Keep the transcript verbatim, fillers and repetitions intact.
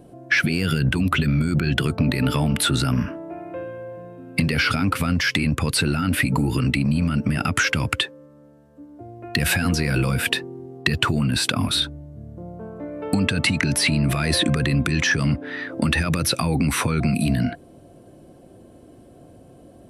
Schwere, dunkle Möbel drücken den Raum zusammen. In der Schrankwand stehen Porzellanfiguren, die niemand mehr abstaubt. Der Fernseher läuft, der Ton ist aus. Untertitel ziehen weiß über den Bildschirm und Herberts Augen folgen ihnen.